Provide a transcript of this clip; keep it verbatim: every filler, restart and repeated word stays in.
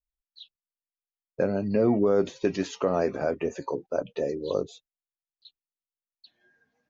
There are no words to describe how difficult that day was.